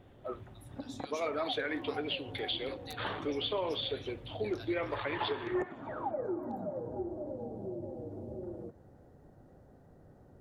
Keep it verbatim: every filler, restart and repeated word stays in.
אז כבר האדם שהיה לי איתו איזשהו קשר, פירושו שבתחום מסוים בחיים שלי